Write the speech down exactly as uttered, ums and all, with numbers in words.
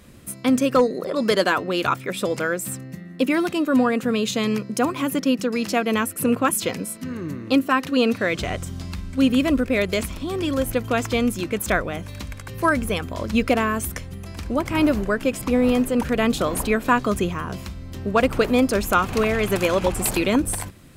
and take a little bit of that weight off your shoulders. If you're looking for more information, don't hesitate to reach out and ask some questions. Hmm. In fact, we encourage it. We've even prepared this handy list of questions you could start with. For example, you could ask, what kind of work experience and credentials do your faculty have? What equipment or software is available to students?